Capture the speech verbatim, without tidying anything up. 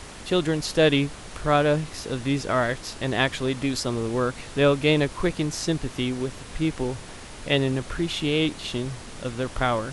Children study products of these arts and actually do some of the work. They'll gain a quickened sympathy with the people and an appreciation of their power.